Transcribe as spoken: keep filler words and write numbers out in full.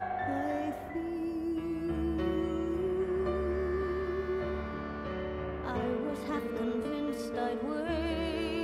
I feel I was half convinced I'd wait.